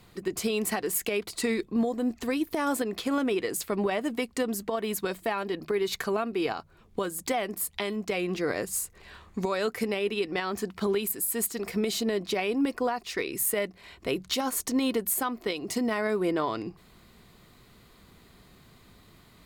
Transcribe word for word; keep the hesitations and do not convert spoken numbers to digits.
The teens had escaped to more than three thousand kilometres from where the victims' bodies were found in British Columbia, was dense and dangerous. Royal Canadian Mounted Police Assistant Commissioner Jane McLatry said they just needed something to narrow in on.